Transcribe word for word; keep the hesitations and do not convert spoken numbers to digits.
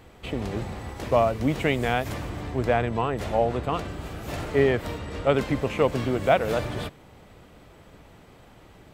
But we train that with that in mind all the time. If other people show up and do it better, that's just